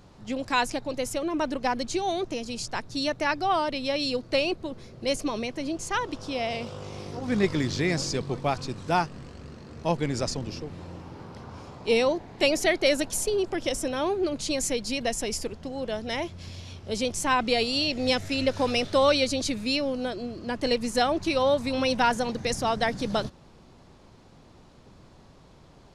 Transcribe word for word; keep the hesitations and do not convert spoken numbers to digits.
de um caso que aconteceu na madrugada de ontem. A gente está aqui até agora. E aí, o tempo, nesse momento, a gente sabe que é... Houve negligência por parte da organização do show? Eu tenho certeza que sim, porque senão não tinha cedido essa estrutura, né? A gente sabe aí, minha filha comentou e a gente viu na, na televisão que houve uma invasão do pessoal da arquibancada.